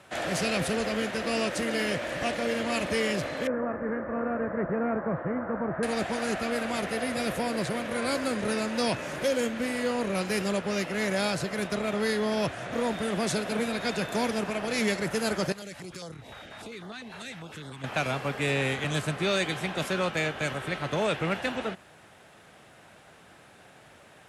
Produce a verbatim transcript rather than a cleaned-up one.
Es absolutamente todo Chile. Acá viene Martins. Viene Martins dentro del área. Cristian Arcos. cinco por cero después de esta. Viene Martins. Línea de fondo. Se va enredando. Enredando el envío. Raldés no lo puede creer. Ah, se quiere enterrar vivo. Rompe el fallo. Termina la cancha. Es córner para Bolivia. Cristian Arcos, tenor escritor. Sí, no hay, no hay mucho que comentar, ¿eh? Porque en el sentido de que el cinco a cero te, te refleja todo. El primer tiempo te...